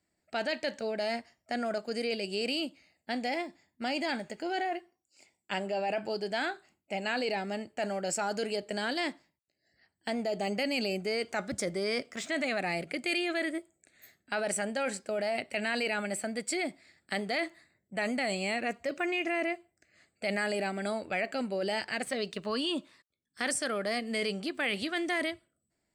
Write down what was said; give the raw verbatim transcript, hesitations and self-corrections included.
பதட்டத்தோட தன்னோட குதிரையில் ஏறி அந்த மைதானத்துக்கு வராரு. அங்கே வரப்போது தான் தெனாலிராமன் தன்னோட சாதுரியத்தினால அந்த தண்டனையிலேருந்து தப்பிச்சது கிருஷ்ணதேவராயருக்கு தெரிய வருது. அவர் சந்தோஷத்தோட தெனாலிராமனை சந்தித்து அந்த தண்டனையை ரத்து பண்ணிடுறாரு. தெனாலிராமனும் வழக்கம் போல் அரசவைக்கு போய் அரசரோட நெருங்கி பழகி வந்தார்.